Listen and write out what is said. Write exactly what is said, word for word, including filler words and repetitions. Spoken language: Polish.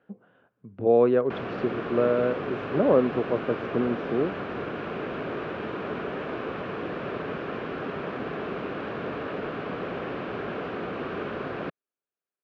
bo ja oczywiście w ogóle znałem tą postać z komiksu.